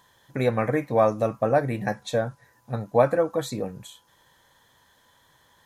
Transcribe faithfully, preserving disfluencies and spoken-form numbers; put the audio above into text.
Complir amb el ritual del pelegrinatge en quatre ocasions.